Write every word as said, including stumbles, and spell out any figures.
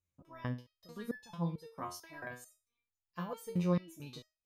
brand delivered to homes across Paris. Allison joins me to